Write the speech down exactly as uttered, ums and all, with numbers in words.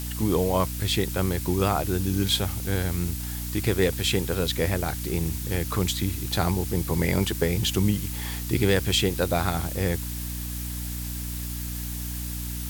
ud over patienter med godartede lidelser. Det kan være patienter, der skal have lagt en kunstig tarmåbning på maven tilbage, en stomi. Det kan være patienter, der har